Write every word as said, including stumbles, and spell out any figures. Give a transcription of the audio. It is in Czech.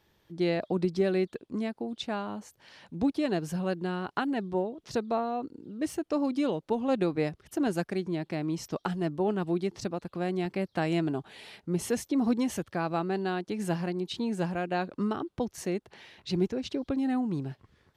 je oddělit nějakou část. Buď je nevzhledná, anebo třeba by se to hodilo pohledově. Chceme zakrýt nějaké místo, anebo navodit třeba takové nějaké tajemno. My se s tím hodně setkáváme na těch zahraničních zahradách. Mám pocit, že my to ještě úplně neumíme.